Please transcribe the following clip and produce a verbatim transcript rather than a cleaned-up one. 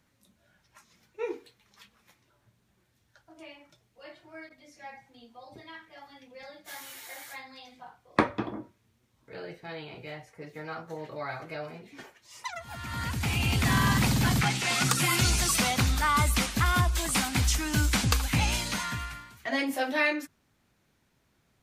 Okay, which word describes me? Bold and outgoing, really funny, or friendly and thoughtful? Really funny, I guess, because you're not bold or outgoing. And then sometimes